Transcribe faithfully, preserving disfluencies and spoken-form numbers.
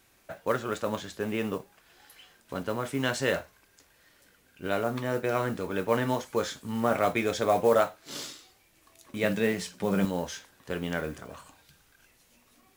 Por eso lo estamos extendiendo. Cuanto más fina sea la lámina de pegamento que le ponemos, pues más rápido se evapora y antes podremos terminar el trabajo.